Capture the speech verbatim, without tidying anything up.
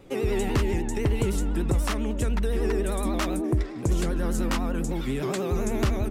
तेरे इश्क दा सानू चंदेरा नशा जा सवार हो गया।